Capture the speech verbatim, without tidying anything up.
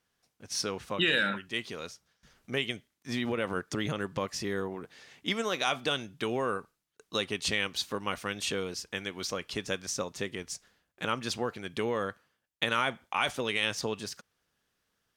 It's so fucking yeah. ridiculous. Making whatever three hundred bucks here. Even like I've done door like at Champs for my friend shows, and it was like kids had to sell tickets, and I'm just working the door, and I I feel like an asshole just